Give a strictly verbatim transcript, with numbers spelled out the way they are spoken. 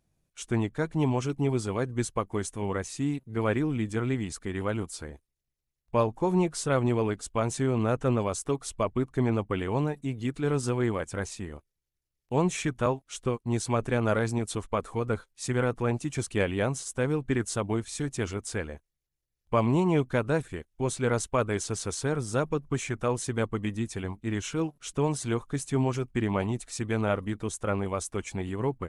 что никак не может не вызывать беспокойства у России, говорил лидер ливийской революции. Полковник сравнивал экспансию НАТО на восток с попытками Наполеона и Гитлера завоевать Россию. Он считал, что, несмотря на разницу в подходах, Североатлантический альянс ставил перед собой все те же цели. По мнению Каддафи, после распада СССР Запад посчитал себя победителем и решил, что он с легкостью может переманить к себе на орбиту страны Восточной Европы,